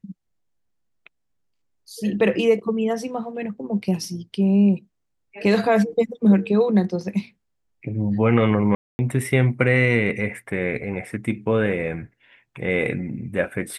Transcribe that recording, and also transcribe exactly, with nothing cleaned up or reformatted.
Sí, pero y de comida así más o menos como que así que, que dos cabezas piensan mejor que una, entonces. Bueno, normalmente siempre este, en ese tipo de, eh, de afección